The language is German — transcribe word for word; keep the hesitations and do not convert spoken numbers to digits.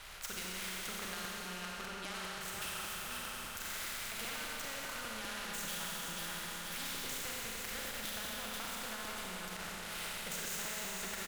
zu den sogenannten Kolonialwissenschaften. Erklär mal bitte Kolonialwissenschaften. Wie ist der Begriff entstanden und was genau definiert er? Es ist halt ein Begriff